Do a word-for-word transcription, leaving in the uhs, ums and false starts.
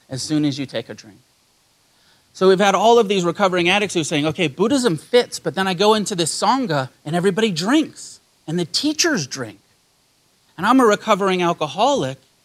as soon as you take a drink. So we've had all of these recovering addicts who are saying, okay, Buddhism fits, but then I go into this Sangha and everybody drinks and the teachers drink. And I'm a recovering alcoholic